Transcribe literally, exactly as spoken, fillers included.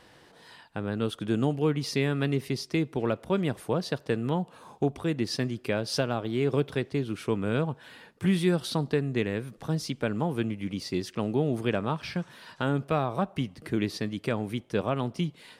À Manosque, de nombreux lycéens manifestaient pour la première fois, certainement, auprès des syndicats, salariés, retraités ou chômeurs. Plusieurs centaines d'élèves, principalement venus du lycée Esclangon, ouvraient la marche à un pas rapide que les syndicats ont vite ralenti,